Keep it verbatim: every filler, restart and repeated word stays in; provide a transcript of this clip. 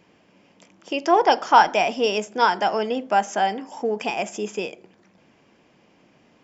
he told the court that he is not the only person who can assist it